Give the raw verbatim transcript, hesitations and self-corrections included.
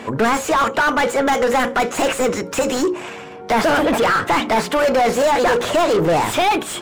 Und du hast ja auch damals immer gesagt, bei Sex and the City, dass, so, du, ja, dass du in der Serie ja. Carrie wärst.